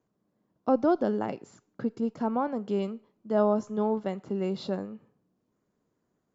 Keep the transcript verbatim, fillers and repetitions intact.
although the lights quickly come on again there was no ventilation